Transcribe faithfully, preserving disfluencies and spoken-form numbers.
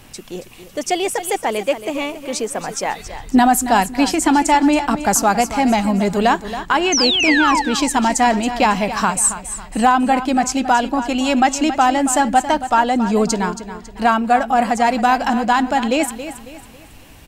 चुकी है। तो चलिए सबसे पहले देखते हैं कृषि समाचार। नमस्कार, कृषि समाचार में आपका स्वागत है। मैं हूं मृदुला। आइए देखते हैं आज कृषि समाचार में क्या है खास। रामगढ़ के मछली पालकों के लिए मछली पालन सह बतख पालन योजना। रामगढ़ और हजारीबाग अनुदान पर ले